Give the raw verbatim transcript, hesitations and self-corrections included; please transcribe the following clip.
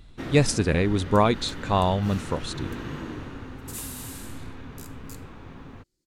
Yesterday was bright, calm and frosty.